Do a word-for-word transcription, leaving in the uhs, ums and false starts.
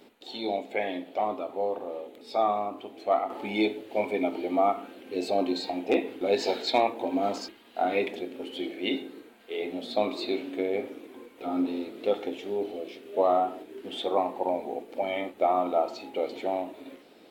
qui ont fait un temps d'abord euh, sans toutefois appuyer convenablement les zones de santé. Les actions commencent à être poursuivies et nous sommes sûrs que dans les quelques jours, je crois, nous serons encore au point dans la situation